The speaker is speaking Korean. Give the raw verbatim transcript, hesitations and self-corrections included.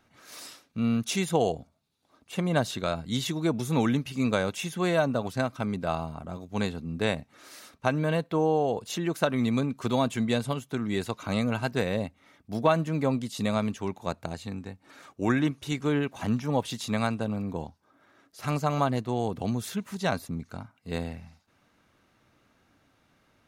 음, 취소. 최민아 씨가 이 시국에 무슨 올림픽인가요? 취소해야 한다고 생각합니다. 라고 보내셨는데 반면에 또 칠육사육 님은 그동안 준비한 선수들을 위해서 강행을 하되 무관중 경기 진행하면 좋을 것 같다 하시는데 올림픽을 관중 없이 진행한다는 거 상상만 해도 너무 슬프지 않습니까? 예.